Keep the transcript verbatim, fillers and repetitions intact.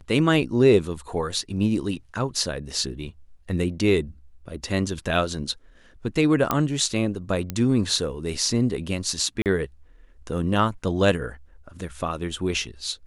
They might live, of course, immediately outside the city, and they did, by tens of thousands, but they were to understand that by doing so they sinned against the spirit, though not the letter, of their Father's wishes.